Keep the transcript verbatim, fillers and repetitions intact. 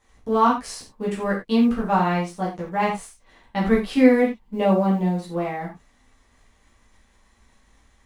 blocks which were improvised like the rest and procured no one knows where.